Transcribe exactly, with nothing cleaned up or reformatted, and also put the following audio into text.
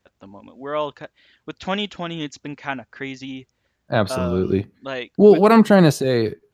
at the moment. We're all with twenty twenty. It's been kind of crazy. Absolutely. Um, like, well, with, what I'm trying to say